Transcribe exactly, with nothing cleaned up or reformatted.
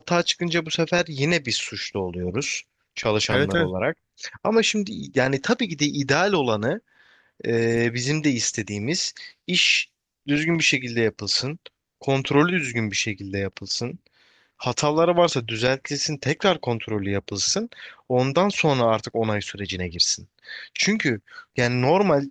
hata çıkınca bu sefer yine biz suçlu oluyoruz Evet çalışanlar evet. olarak. Ama şimdi yani tabii ki de ideal olanı, e, bizim de istediğimiz, iş düzgün bir şekilde yapılsın, kontrolü düzgün bir şekilde yapılsın. Hataları varsa düzeltilsin, tekrar kontrolü yapılsın. Ondan sonra artık onay sürecine girsin. Çünkü yani normal